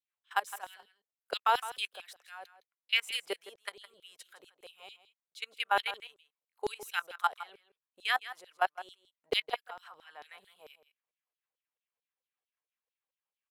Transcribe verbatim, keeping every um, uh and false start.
ہر سال کپاس کے کاشتکار ایسے جدید ترین بیج خریدتے ہیں جن کے بارے میں کوئی سابقہ علم یا تجرباتی ڈیٹا کا حوالہ نہیں ہے۔